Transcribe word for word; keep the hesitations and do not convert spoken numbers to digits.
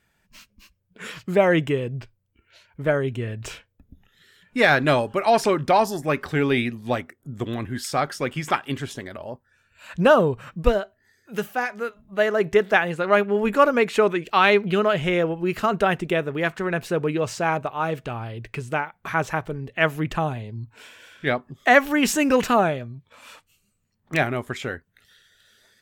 Very good. Very good. Yeah, no, but also Dawsle's like clearly like the one who sucks. Like he's not interesting at all. No, but the fact that they like did that, and he's like, right, well, we got to make sure that I, you're not here. We can't die together. We have to run an episode where you're sad that I've died, because that has happened every time. Yep. Every single time. Yeah, no, for sure.